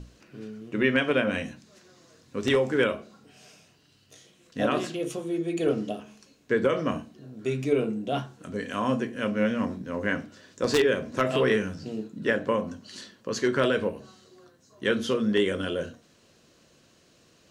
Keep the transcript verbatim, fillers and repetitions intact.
Mm. Du blir med på det med. Och till åker vi då? Ja, det, det får vi begrunda. Bedöma? Begrunda. Ja, det, ja, ja, ja okej. Där ser vi. Tack för er mm. hjälp. Vad ska vi kalla det på? Jönssonligan eller?